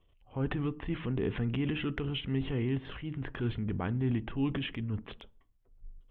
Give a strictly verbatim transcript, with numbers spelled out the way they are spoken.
Heute wird sie von der evangelisch-lutherischen Michaelis-Friedenskirchengemeinde liturgisch genutzt.